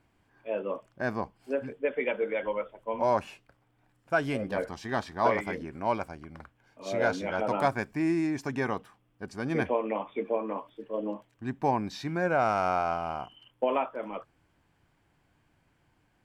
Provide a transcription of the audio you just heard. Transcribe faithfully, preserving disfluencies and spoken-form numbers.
Εδώ. Εδώ. Δεν, δεν φύγατε διακοπές ακόμα. Όχι. Θα γίνει κι αυτό. Σιγά σιγά. Όλα θα γίνουν. Όλα θα γίνουν. Σιγά σιγά. Το κάθε τι στον καιρό του. Έτσι δεν είναι? Συμφωνώ, συμφωνώ, συμφωνώ. Λοιπόν, σήμερα... πολλά θέματα.